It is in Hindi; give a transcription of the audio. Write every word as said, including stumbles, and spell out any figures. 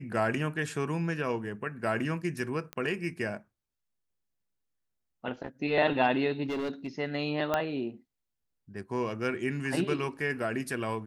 गाड़ियों के शोरूम में जाओगे, बट गाड़ियों की जरूरत पड़ेगी क्या? पड़ सकती है यार, गाड़ियों की जरूरत किसे नहीं है भाई। देखो, अगर इनविजिबल भाई होके गाड़ी चलाओगे